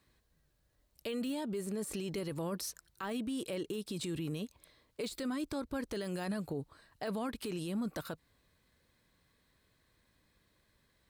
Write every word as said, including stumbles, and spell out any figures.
India business leader awards I be L A کی jury نے اجتماعی طور پر تلنگانہ کو ایوارڈ کے لیے منتخب